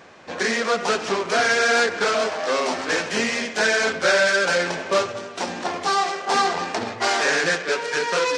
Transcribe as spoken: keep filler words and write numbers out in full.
Driven dat zo werken, ook met die te bergen pad. En het